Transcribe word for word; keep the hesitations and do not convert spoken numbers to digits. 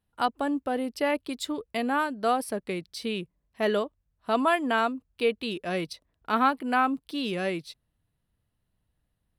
अपन परिचय किछु एना दऽ सकैत छी, हैलो, हमर नाम केटी अछि, अहाँक नाम की अछि?